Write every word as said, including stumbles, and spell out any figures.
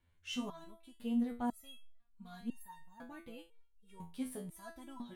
શું આરોગ્ય કેન્દ્ર પાસે મારી સારવાર માટે યોગ્ય સંસાધનો